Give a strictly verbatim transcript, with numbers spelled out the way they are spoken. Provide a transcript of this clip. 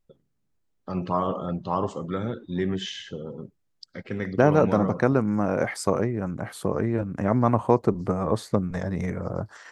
عن تع- عن تعارف قبلها، ليه مش اكنك لا بتقول لا، اول ده انا مره؟ بتكلم احصائيا احصائيا يا عم، انا خاطب اصلا يعني